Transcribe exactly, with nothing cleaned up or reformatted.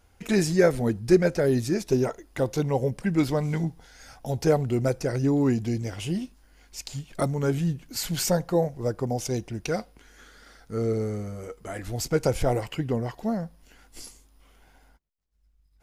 Les I A vont être dématérialisées, c'est-à-dire quand elles n'auront plus besoin de nous en termes de matériaux et d'énergie, ce qui, à mon avis, sous cinq ans, va commencer à être le cas, euh, bah, elles vont se mettre à faire leur truc dans leur coin. Hein.